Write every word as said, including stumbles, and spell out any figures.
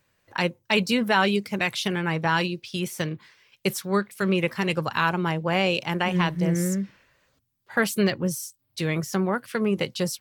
I, I do value connection and I value peace, and it's worked for me to kind of go out of my way. And I mm-hmm. had this person that was doing some work for me that just